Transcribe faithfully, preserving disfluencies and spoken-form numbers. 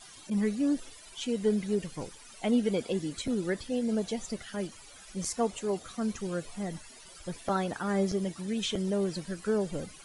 In her youth, she had been beautiful, and even at eighty-two retained the majestic height, the sculptural contour of head, the fine eyes and the Grecian nose of her girlhood,